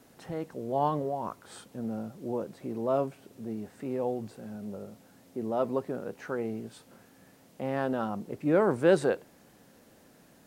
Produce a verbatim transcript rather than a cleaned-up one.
take long walks in the woods. He loved the fields, and the, he loved looking at the trees. And um, if you ever visit